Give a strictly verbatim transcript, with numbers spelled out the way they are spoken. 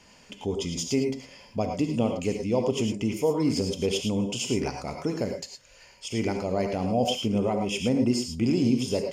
coach in stint, but did not get the opportunity for reasons best known to Sri Lanka cricket. Sri Lanka right-arm off-spinner Ramesh Mendis believes that